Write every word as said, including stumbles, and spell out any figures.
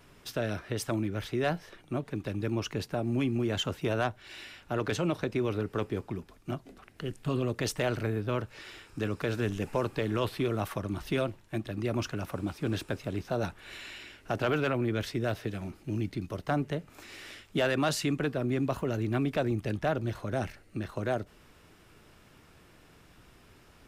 Esta, esta universidad, ¿no? Que entendemos que está muy, muy asociada a lo que son objetivos del propio club, ¿no? Porque todo lo que esté alrededor de lo que es del deporte, el ocio, la formación, entendíamos que la formación especializada a través de la universidad era un, un hito importante, y además siempre también bajo la dinámica de intentar mejorar, mejorar